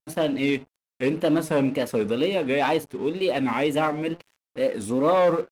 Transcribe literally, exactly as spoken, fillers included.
مثلًا إيه، أنت مثلًا كصيدلية جاي عايز تقول لي أنا عايز أعمل آآ زرار